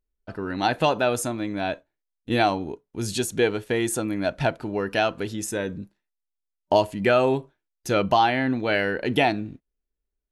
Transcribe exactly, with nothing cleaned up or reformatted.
locker room. I thought that was something that, you know, was just a bit of a phase, something that Pep could work out, but he said, off you go to Bayern, where, again,